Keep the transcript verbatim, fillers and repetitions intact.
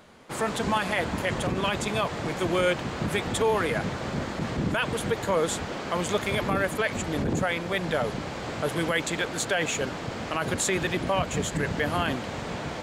The front of my head kept on lighting up with the word Victoria. That was because I was looking at my reflection in the train window as we waited at the station, and I could see the departure strip behind.